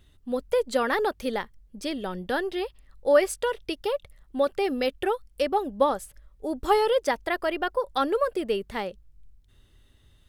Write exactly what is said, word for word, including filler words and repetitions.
ମୋତେ ଜଣା ନଥିଲା ଯେ ଲଣ୍ଡନରେ 'ଓଏଷ୍ଟର୍' ଟିକେଟ୍ ମୋତେ ମେଟ୍ରୋ ଏବଂ ବସ୍ ଉଭୟରେ ଯାତ୍ରା କରିବାକୁ ଅନୁମତି ଦେଇଥାଏ।